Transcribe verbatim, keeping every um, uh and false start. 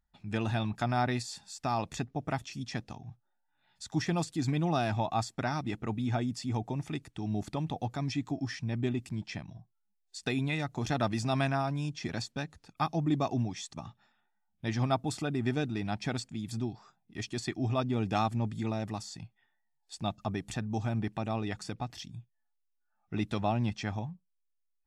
Wilhelm Canaris stál před popravčí četou. Zkušenosti z minulého a zprávě probíhajícího konfliktu mu v tomto okamžiku už nebyly k ničemu. Stejně jako řada vyznamenání či respekt a obliba u mužstva. Než ho naposledy vyvedli na čerstvý vzduch, ještě si uhladil dávno bílé vlasy. Snad, aby před Bohem vypadal, jak se patří. Litoval něčeho?